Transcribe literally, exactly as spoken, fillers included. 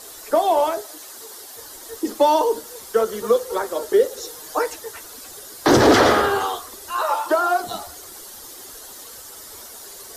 Go on. He's bald. Does he look like a bitch? What? Does